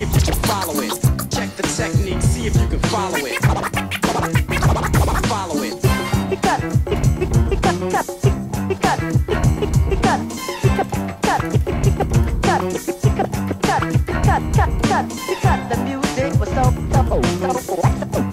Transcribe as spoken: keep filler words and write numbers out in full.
if you can follow it. Check the technique, see if you can follow it. Follow it. He cut. He cut. He cut. He cut. He cut. He cut. He cut. He cut. Cut. Cut. Cut. Cut. Cut. He cut. The music was so so so.